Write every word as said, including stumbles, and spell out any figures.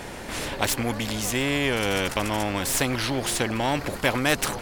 à se mobiliser euh, pendant cinq jours seulement pour permettre